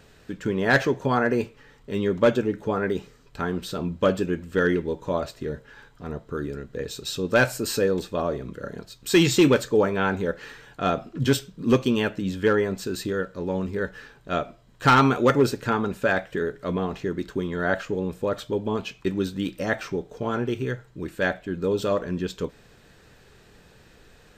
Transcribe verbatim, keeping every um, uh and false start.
between the actual quantity and your budgeted quantity times some budgeted variable cost here on a per unit basis. So that's the sales volume variance. So you see what's going on here. Uh, just looking at these variances here alone here, uh, common, what was the common factor amount here between your actual and flexible bunch? It was the actual quantity here. We factored those out and just took